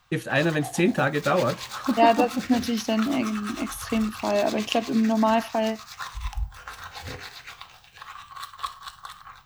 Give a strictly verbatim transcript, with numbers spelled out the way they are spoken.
Hilft einer, wenn es zehn Tage dauert? Ja, das ist natürlich dann ein Extremfall. Aber ich glaube, im Normalfall